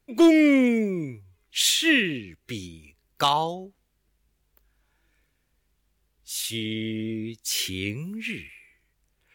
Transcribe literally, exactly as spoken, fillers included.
公事比高，须晴日